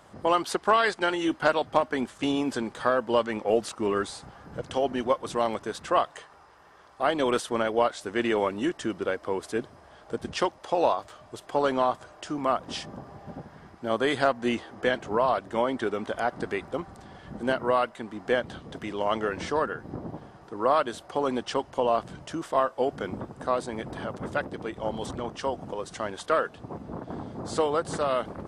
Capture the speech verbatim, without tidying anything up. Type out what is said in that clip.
Well, I'm surprised none of you pedal-pumping fiends and carb-loving old-schoolers have told me what was wrong with this truck. I noticed when I watched the video on YouTube that I posted that the choke pull-off was pulling off too much. Now they have the bent rod going to them to activate them, and that rod can be bent to be longer and shorter. The rod is pulling the choke pull-off too far open, causing it to have effectively almost no choke while it's trying to start. So let's uh,